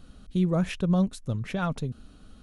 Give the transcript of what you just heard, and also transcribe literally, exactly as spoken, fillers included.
He rushed amongst them, shouting,